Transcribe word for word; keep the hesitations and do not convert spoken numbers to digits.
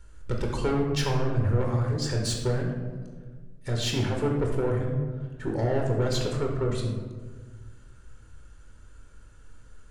But the cold charm in her eyes had spread, as she hovered before him, to all the rest of her person.